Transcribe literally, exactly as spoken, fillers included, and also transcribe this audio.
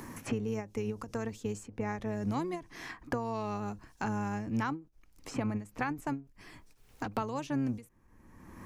лет, и у которых есть си пи ар-номер, то э, нам, всем иностранцам, положен бесплатно